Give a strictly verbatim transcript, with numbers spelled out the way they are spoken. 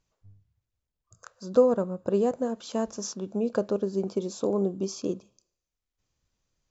здорово приятно общаться с людьми которые заинтересованы в беседе